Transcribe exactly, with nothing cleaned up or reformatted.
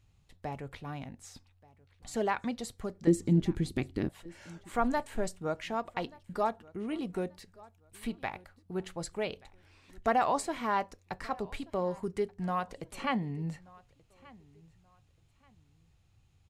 better clients. So let me just put this into perspective. From that first workshop, I got really good feedback, which was great. But I also had a couple people who did not attend